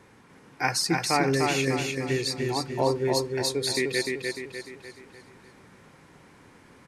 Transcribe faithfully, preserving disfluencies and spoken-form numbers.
Acetylation is not always associated